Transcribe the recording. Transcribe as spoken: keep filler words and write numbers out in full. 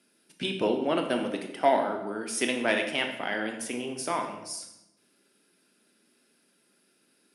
People, one of them with a guitar, were sitting by the campfire and singing songs.